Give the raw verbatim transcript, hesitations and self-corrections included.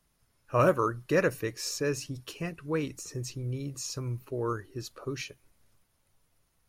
However, Getafix says he can't wait since he needs some for his potion.